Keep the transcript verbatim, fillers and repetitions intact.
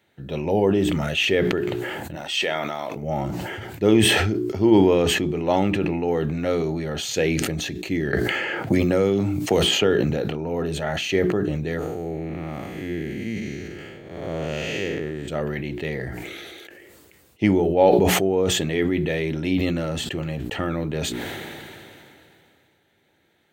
The Lord is my shepherd, and I shall not want. Those who, who of us who belong to the Lord know we are safe and secure. We know for certain that the Lord is our shepherd, and therefore is already there. He will walk before us in every day, leading us to an eternal destination.